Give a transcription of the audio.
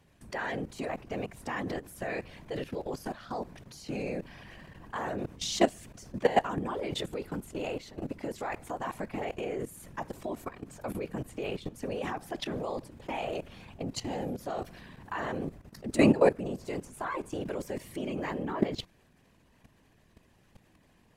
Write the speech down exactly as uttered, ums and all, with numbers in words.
done to academic standards so that it will also help to um, shift the, our knowledge of reconciliation, because right, South Africa is at the forefront of reconciliation, so we have such a role to play in terms of um, doing the work we need to do in society, but also feeding that knowledge